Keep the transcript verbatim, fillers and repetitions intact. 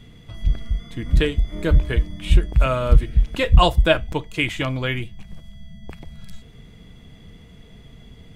to take a picture of you. Get off that bookcase, young lady.